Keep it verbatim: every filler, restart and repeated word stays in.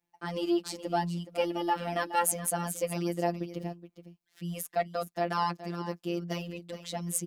ಅನಿರೀಕ್ಷಿತವಾಗಿ ಕೆಲವೆಲ್ಲ ಹಣಕಾಸಿನ ಸಮಸ್ಯೆಗಳು ಎದುರಾಗ್ಬಿಟ್ಟಿವೆ. ಫೀಸ್ ಕಟ್ಟೋಕ್ ತಡ ಆಗ್ತಿರೋದಕ್ಕೆ ದಯವಿಟ್ಟು ಕ್ಷಮಿಸಿ.